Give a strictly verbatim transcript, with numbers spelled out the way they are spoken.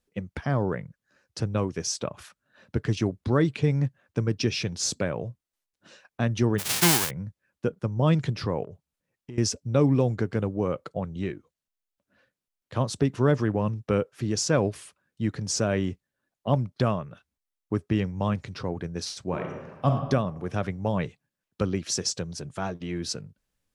empowering to know this stuff, because you're breaking the magician's spell and you're ensuring that the mind control is no longer going to work on you. Can't speak for everyone, but for yourself, you can say, I'm done with being mind controlled in this way. I'm done with having my belief systems and values and